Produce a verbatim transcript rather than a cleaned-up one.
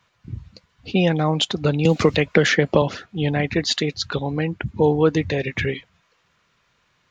He announced the new protectorship of United States government over the territory.